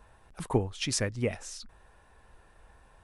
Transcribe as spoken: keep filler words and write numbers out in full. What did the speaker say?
Of course, she said yes.